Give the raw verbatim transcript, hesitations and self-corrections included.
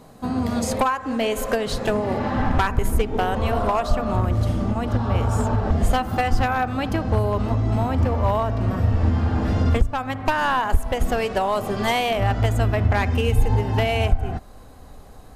Uns quatro meses que eu estou participando e eu gosto muito, muito mesmo. Essa festa é muito boa, muito ótima, principalmente para as pessoas idosas, né? A pessoa vem para aqui, se diverte.